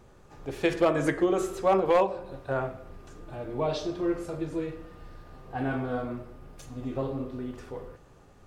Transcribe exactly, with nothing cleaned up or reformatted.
The fifth one is the coolest one of all. Uh, uh, Wash Networks, obviously, and I'm um, the development lead for